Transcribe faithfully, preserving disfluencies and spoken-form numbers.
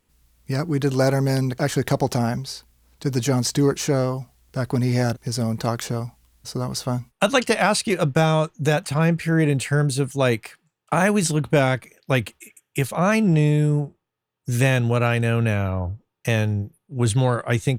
Yeah, we did Letterman actually a couple times. Did the Jon Stewart show back when he had his own talk show. So that was fun. I'd like to ask you about that time period in terms of like, I always look back, like if I knew then what I know now and was more, I think,